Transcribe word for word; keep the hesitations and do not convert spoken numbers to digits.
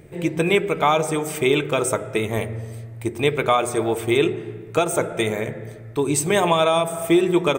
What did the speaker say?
कितने प्रकार से वो फेल कर सकते हैं, कितने प्रकार से वो फेल कर सकते हैं। तो इसमें हमारा फेल जो कर